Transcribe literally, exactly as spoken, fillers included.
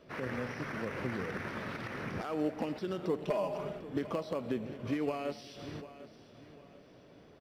I will continue to talk because of the viewers